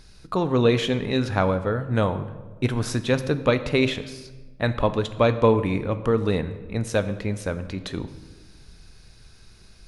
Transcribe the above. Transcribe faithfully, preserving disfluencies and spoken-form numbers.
The physical relation is, however, known. It was suggested by Tatius and published by Bode of Berlin in seventeen seventy-two.